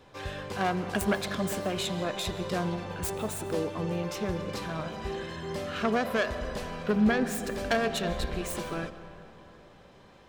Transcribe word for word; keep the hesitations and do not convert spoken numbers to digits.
Um, as much conservation work should be done as possible on the interior of the tower. However, the most urgent piece of work